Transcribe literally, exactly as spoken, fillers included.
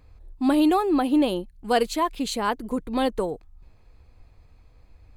महिनोन्महिने वरच्या खिशात घुटमळतो.